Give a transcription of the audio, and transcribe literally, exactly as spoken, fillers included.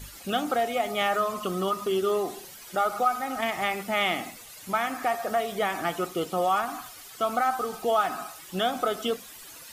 nâng bày riêng nhà rong chùm nôn phì ru đòi quan nâng ai an thà bán cắt cái đây dạng ai chốt tuyệt thoá xóm ra bưu quan nâng bày chụp